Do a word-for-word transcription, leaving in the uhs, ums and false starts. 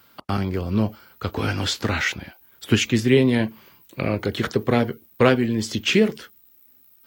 ангела, но какое оно страшное. С точки зрения каких-то прав... правильности черт,